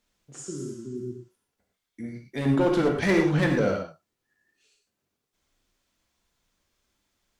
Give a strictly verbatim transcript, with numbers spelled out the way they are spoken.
and go to the pay window.